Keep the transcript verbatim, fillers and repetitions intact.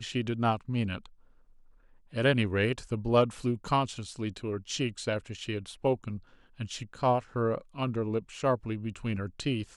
she did not mean it. At any rate, the blood flew consciously to her cheeks after she had spoken, and she caught her underlip sharply between her teeth.